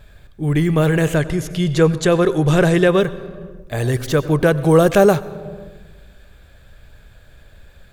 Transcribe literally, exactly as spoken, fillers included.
उडी मारण्यासाठी स्की जंपच्यावर उभा राहिल्यावर ॲलेक्सच्या पोटात गोळाच आला.